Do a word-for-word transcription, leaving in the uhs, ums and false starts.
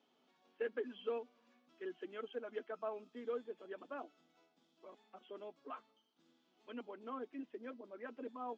se pensó que el señor se le había escapado un tiro y que se había matado. Pues, sonó ¡plá! Bueno, pues no, es que el señor cuando había trepado